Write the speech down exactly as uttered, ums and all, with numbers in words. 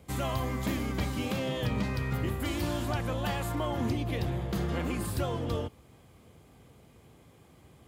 song to begin. He feels like the last Mohican when he's solo.